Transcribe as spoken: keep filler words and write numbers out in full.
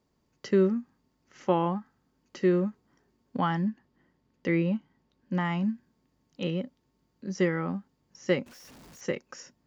two four two one three nine eight zero six six.